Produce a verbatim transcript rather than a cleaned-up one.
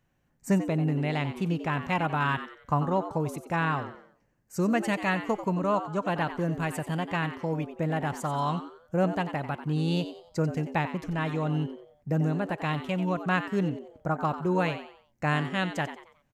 ซึ่งเป็นหนึ่งในแหล่งที่มีการแพร่ระบาดของโรคโควิด สิบเก้า ศูนย์บัญชาการควบคุมโรคยกระดับเตือนภัยสถานการณ์โควิดเป็นระดับสองเริ่มตั้งแต่บัดนี้จนถึงแปดมิถุนายนดำเนินมาตรการเข้มงวดมากขึ้นประกอบด้วยการห้ามจัด